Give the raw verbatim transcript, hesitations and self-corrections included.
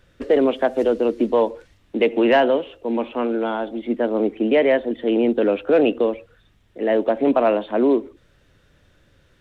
Tenemos que hacer otro tipo de cuidados, como son las visitas domiciliarias, el seguimiento de los crónicos, la educación para la salud.